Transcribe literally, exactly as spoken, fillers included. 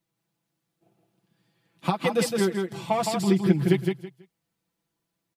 How can the Spirit possibly convict